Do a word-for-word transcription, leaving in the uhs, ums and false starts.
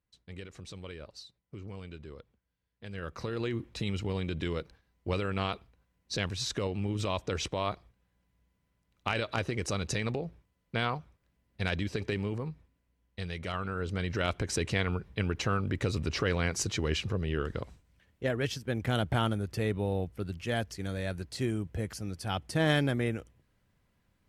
and get it from somebody else who's willing to do it. And there are clearly teams willing to do it. Whether or not San Francisco moves off their spot, I, I think it's unattainable now, and I do think they move him, and they garner as many draft picks they can in, in return because of the Trey Lance situation from a year ago. Yeah, Rich has been kind of pounding the table for the Jets. You know, they have the two picks in the top ten. I mean,